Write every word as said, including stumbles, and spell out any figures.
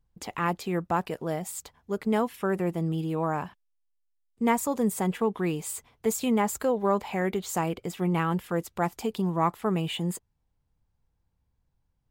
To add to your bucket list, look no further than Meteora. Nestled in central Greece, this UNESCO World Heritage Site is renowned for its breathtaking rock formations